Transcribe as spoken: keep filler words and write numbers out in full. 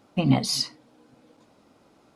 happiness